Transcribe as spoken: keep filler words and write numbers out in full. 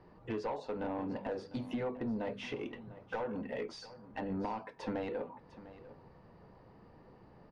It is also known as Ethiopian nightshade, garden eggs, and mock tomato.